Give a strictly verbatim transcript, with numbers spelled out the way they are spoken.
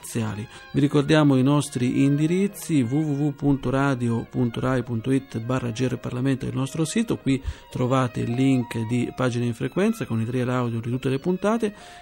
Vi ricordiamo i nostri indirizzi: w w w punto radio punto rai punto it barra g r parlamento è il nostro sito. Qui trovate il link di Pagine in Frequenza con i trial audio di tutte le puntate,